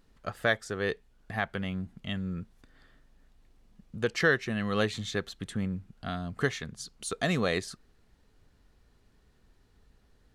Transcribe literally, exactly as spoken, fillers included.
effects of it happening in the church and in relationships between um, Christians. So anyways,